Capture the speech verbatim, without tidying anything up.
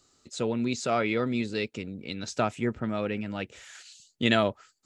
So when we saw your music and, and the stuff you're promoting and like, you know,